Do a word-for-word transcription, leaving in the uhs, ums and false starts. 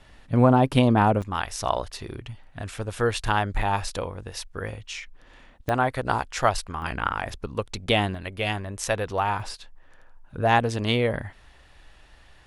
And when I came out of my solitude, and for the first time passed over this bridge, then I could not trust mine eyes, but looked again and again, and said at last, "That is an ear."